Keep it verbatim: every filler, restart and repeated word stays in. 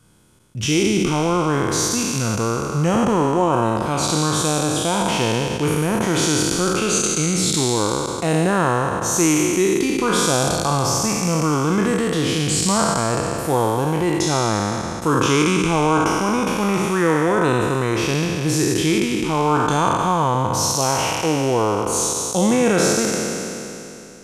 J D Power ranks Sleep Number number one in customer satisfaction with mattresses purchased in-store. And now, save fifty percent on the Sleep Number limited edition smart bed for a limited time. For J D Power twenty twenty-three award information, visit j d power dot com slash awards. Only at a Sleep